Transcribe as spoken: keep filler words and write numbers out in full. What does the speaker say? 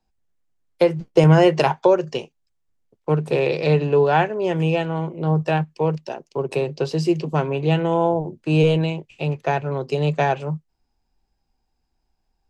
el tema del transporte, porque el lugar mi amiga no, no transporta, porque entonces si tu familia no viene en carro, no tiene carro,